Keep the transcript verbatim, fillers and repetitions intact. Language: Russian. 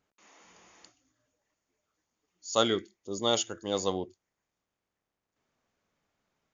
салют ты знаешь как меня зовут